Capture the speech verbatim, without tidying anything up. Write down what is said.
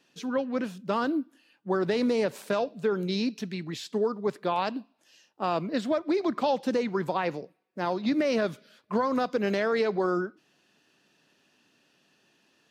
Israel would have done, where they may have felt their need to be restored with God, um, is what we would call today revival. Now, you may have grown up in an area where